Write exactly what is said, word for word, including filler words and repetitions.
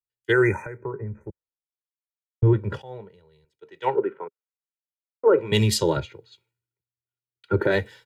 very hyper influential. We can call them aliens, but they don't really function. They're like mini celestials. Okay,